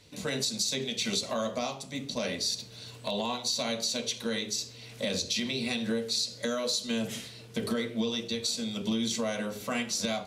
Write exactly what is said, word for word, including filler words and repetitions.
Prints and signatures are about to be placed alongside such greats as Jimi Hendrix, Aerosmith, the great Willie Dixon, the blues writer, Frank Zappa.